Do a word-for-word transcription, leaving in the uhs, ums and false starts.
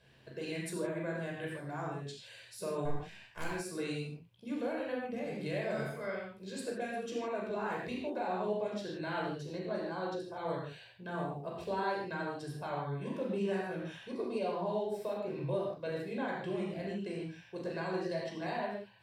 they into. Everybody have different knowledge. So honestly, you learn it every day. Yeah. For, it just depends what you want to apply. People got a whole bunch of knowledge and they like knowledge is power. No, applied knowledge is power. You could be having, you could be a whole fucking book, but if you're not doing anything with the knowledge that you have,